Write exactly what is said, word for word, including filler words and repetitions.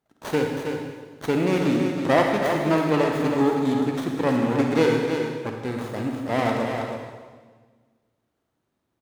ಚೆನ್ನೈಲಿ traffic ಸಿಗ್ನಲ್ಗಳ ಸಿಗೋ ಈ ಚಿತ್ರ ನೋಡಿದ್ರೆ ಹೊಟ್ಟೆ ಸಂಕಟ.